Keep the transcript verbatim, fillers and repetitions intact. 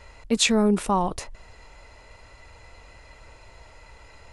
It's your own fault.